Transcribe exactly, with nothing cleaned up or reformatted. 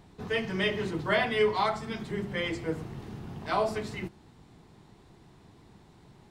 Thank the makers of brand new Oxidant toothpaste with L sixty.